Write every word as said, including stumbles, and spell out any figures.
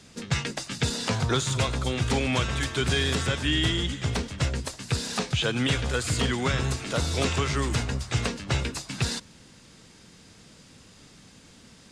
Le soir quand pour moi tu te déshabilles, j'admire ta silhouette à contre-jour.